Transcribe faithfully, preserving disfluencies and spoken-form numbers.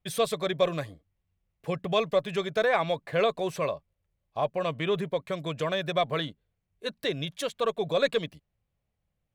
ବିଶ୍ୱାସ କରିପାରୁ ନାହିଁ, ଫୁଟବଲ ପ୍ରତିଯୋଗିତାରେ ଆମ ଖେଳ କୌଶଳ ଆପଣ ବିରୋଧୀ ପକ୍ଷଙ୍କୁ ଜଣେଇଦେବା ଭଳି ଏତେ ନୀଚ ସ୍ତରକୁ ଗଲେ କେମିତି?